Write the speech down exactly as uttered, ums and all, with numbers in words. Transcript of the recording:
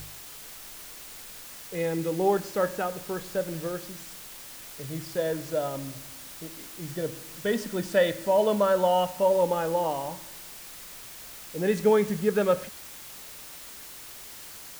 And the Lord starts out the first seven verses, and he says, um, he, he's going to basically say, follow my law, follow my law. And then he's going to give them a